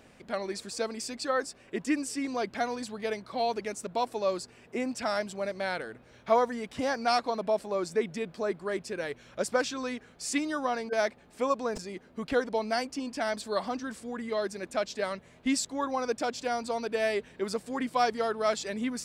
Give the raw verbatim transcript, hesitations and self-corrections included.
Penalties for seventy-six yards. It didn't seem like penalties were getting called against the Buffaloes in times when it mattered. However, you can't knock on the Buffaloes. They did play great today, especially senior running back Phillip Lindsay, who carried the ball nineteen times for one hundred forty yards and a touchdown. He scored one of the touchdowns on the day. It was a forty-five yard rush, and he was